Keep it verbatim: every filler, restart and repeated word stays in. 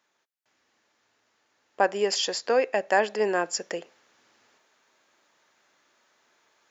подъезд шестой этаж двенадцатый